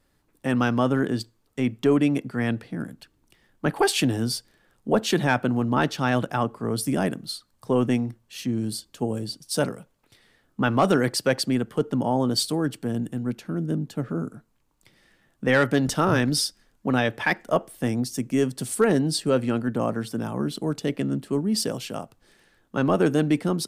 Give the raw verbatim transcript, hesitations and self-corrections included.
and my mother is a doting grandparent. My question is, what should happen when my child outgrows the items? Clothing, shoes, toys, et cetera. My mother expects me to put them all in a storage bin and return them to her. There have been times when I have packed up things to give to friends who have younger daughters than ours or taken them to a resale shop. My mother then becomes